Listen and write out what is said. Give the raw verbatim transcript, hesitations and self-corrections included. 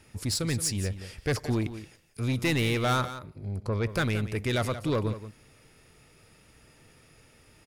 un fisso mensile, per cui riteneva correttamente che la fattura con